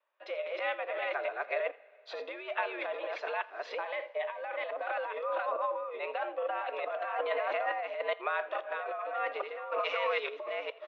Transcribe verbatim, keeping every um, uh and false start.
So diwi alkanisla alet e alar kala yo ne ganduɗa ne batanya he ma totna ma je he